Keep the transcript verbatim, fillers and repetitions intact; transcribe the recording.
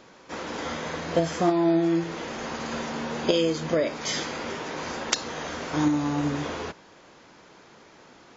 The phone is bricked. Um,